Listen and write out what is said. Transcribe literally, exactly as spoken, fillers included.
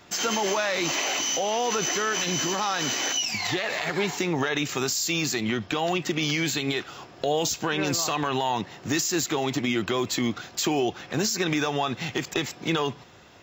them away all the dirt and grime. Get everything ready for the season. You're going to be using it all spring and summer long. This is going to be your go-to tool, and this is going to be the one if, if you know